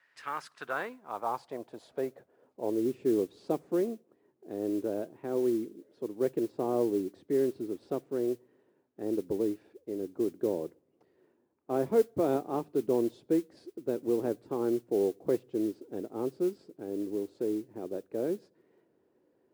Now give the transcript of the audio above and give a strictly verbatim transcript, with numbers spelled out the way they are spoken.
task today. I've asked him to speak on the issue of suffering and uh, how we sort of reconcile the experiences of suffering and a belief in a good God. I hope uh, after Don speaks that we'll have time for questions and answers, and we'll see how that goes.